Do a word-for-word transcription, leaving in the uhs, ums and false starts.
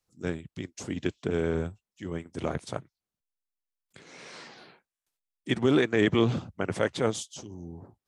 they've been treated uh, during the lifetime. It will enable manufacturers to